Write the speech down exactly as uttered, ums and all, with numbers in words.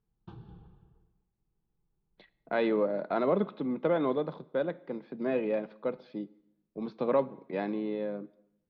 ايوه، انا برضو كنت متابع الموضوع ده، خد بالك كان في دماغي يعني، فكرت فيه ومستغربه يعني.